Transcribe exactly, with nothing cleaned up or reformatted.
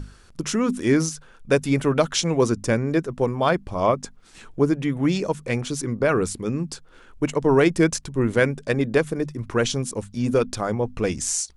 The truth is that the introduction was attended upon my part with a degree of anxious embarrassment, which operated to prevent any definite impressions of either time or place.